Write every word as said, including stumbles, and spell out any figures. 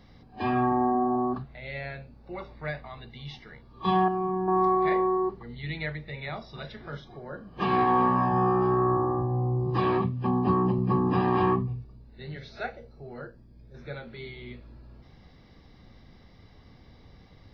and fourth fret on the D string. Okay? You're muting everything else, so that's your first chord. Then your second chord is going to be